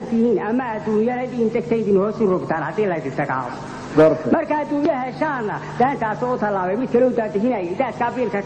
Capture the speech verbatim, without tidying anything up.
ama adduunyana intagta idin hoos u rogtaan haddii laydin dagaalo marka adduunyaha heshaana daantaas oo tallaabay mid kale u daadihinayay daadkaa biilka